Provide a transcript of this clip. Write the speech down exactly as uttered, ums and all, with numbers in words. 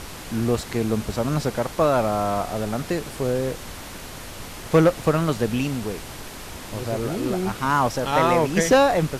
los que lo empezaron a sacar para adelante fue, fue lo, fueron los de Blim, güey. O sea, la, la, ajá, o sea, ah, Televisa okay. empezó